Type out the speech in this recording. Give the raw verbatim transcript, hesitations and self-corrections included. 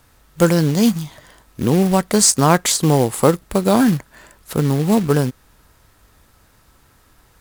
Blønding. Nå vart det snart småfolk på garden, for nå var blønd